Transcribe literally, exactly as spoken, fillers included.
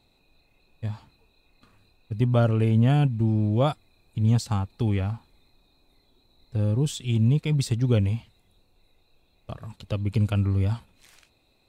Ya. Berarti barley-nya dua, ininya satu ya. Terus ini kayak bisa juga nih. Ntar kita bikinkan dulu ya.